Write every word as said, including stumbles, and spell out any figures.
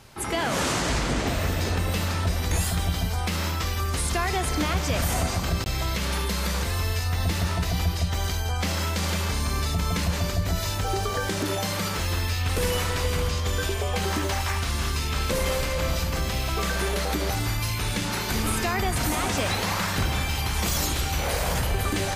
Let's go. Stardust Magic. Stardust Magic.